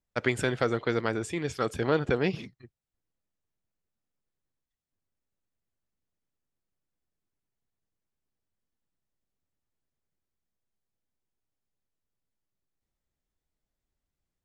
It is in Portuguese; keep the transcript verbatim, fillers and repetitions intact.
Tá pensando em fazer uma coisa mais assim nesse final de semana também?